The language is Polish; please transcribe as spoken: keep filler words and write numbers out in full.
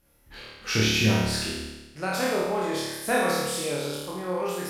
chrześcijańskiej. Dlaczego młodzież chce właśnie przyjeżdżać pomimo różnych